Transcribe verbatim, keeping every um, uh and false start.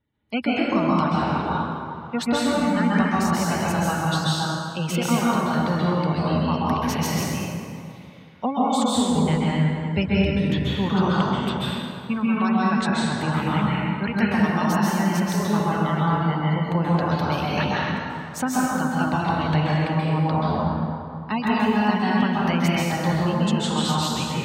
Eikä kukaan tajua. Jos toinen on näin pahassa epätasapainossa, ei se auta, että toinen toimii maltillisesti. Olo on surullinen, pettynyt, turhautunut. Minun on vain hyväksyttävä tilanne. Yritetään olla asiallisen turvallinen nainen, kun pojat ovat meillä. Sanottaa tapahtuneita jälkeen luontoon. Äiti hälyttää niin paljon teistä, että tuon viimeisys vastasti.